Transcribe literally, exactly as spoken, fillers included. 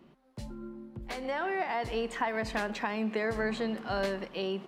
And now we're at a Thai restaurant trying their version of a